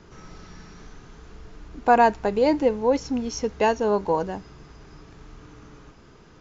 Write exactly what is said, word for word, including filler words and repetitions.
парад победы восемьдесят пятого года